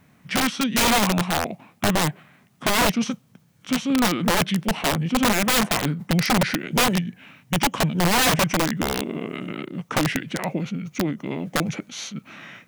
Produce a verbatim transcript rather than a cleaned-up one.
就是业务很好，对不对？可是就是就是逻辑不好，你就是没办法读数学，那你你就可能你没办法去做一个科学家，或是做一个工程师。